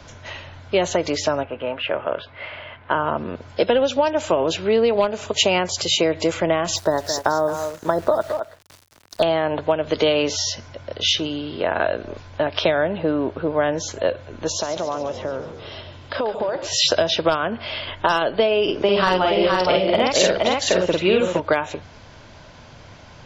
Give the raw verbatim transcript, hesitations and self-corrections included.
Yes, I do sound like a game show host. Um, it, but it was wonderful. It was really a wonderful chance to share different aspects of my book. And one of the days, she, uh, uh, Karen, who, who runs uh, the site along with her cohort, uh, Siobhan, uh, they, they highlighted, highlighted an, excerpt, an excerpt with a beautiful graphic